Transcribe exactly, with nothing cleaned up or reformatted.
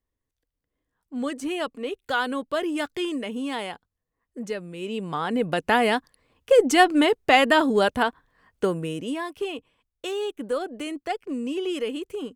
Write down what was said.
مجھے اپنے کانوں پر یقین نہیں آیا جب میری ماں نے بتایا کہ جب میں پیدا ہوا تھا تو میری آنکھیں ایک دو دن تک نیلی رہی تھیں۔